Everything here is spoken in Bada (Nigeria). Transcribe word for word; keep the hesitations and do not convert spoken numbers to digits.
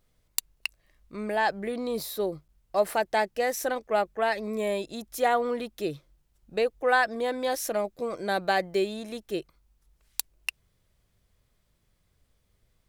Mlabli so ofatake sran kla-kla nye itiawun like bekula mia-mia srankun na badeyi like.